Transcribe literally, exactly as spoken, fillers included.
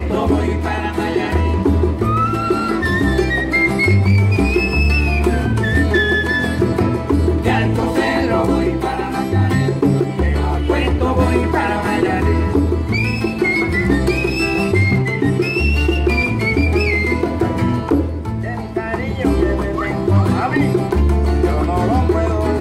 voy para Miami. De Alto Cerro voy para Miami. De Apuesto voy para Miami.